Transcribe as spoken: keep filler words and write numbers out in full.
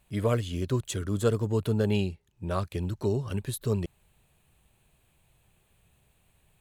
ఇవాళ ఏదో చెడు జరగబోతోందని నాకెందుకో అనిపిస్తోంది.